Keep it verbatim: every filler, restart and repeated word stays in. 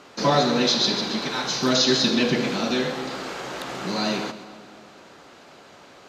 As far as relationships, if you cannot trust your significant other, like,